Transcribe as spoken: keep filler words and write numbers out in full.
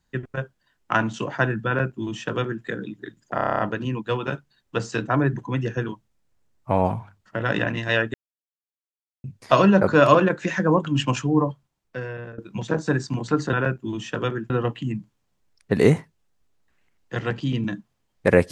كده عن سوء حال البلد والشباب الك- التعبانين والجو ده، بس اتعملت بكوميديا حلوه. اه. فلا يعني هيعجبك. اقول لك طب اقول لك في حاجه برضو مش مشهوره. آه، مسلسل اسمه مسلسل البلد والشباب الراكين. الايه؟ الراكين. الراكين.